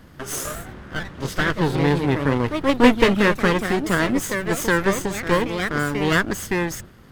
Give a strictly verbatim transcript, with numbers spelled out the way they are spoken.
The staff is amazingly friendly. We've been here quite a few times. The service is good. Uh, the atmosphere is